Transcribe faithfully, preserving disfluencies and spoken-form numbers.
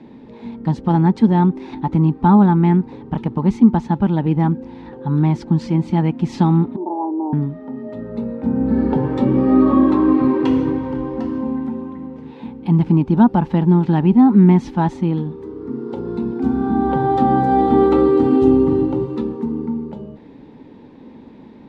que ens poden ajudar a tenir pau a la ment perquè poguéssim passar per la vida amb més consciència de qui som realment. En definitiva, per fer-nos la vida més fàcil.